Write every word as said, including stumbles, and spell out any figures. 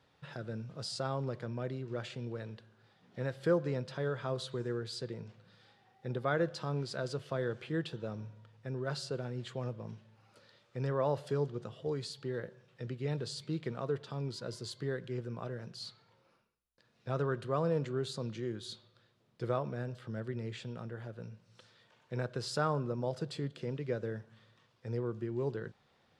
heaven a sound like a mighty rushing wind, and it filled the entire house where they were sitting. And divided tongues as of fire appeared to them and rested on each one of them. And they were all filled with the Holy Spirit and began to speak in other tongues as the Spirit gave them utterance. Now there were dwelling in Jerusalem Jews, devout men from every nation under heaven. And at this sound the multitude came together, and they were bewildered,